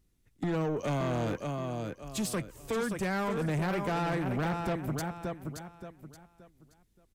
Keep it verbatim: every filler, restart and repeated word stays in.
You know, uh, uh, uh, just like third just like down, third and they had a guy wrapped up, wrapped up, wrapped up, wrapped up, wrapped up, wrapped up.